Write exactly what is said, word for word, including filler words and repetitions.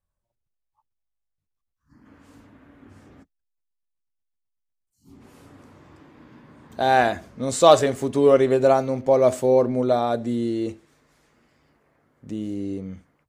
Eh, non so se in futuro rivedranno un po' la formula di, di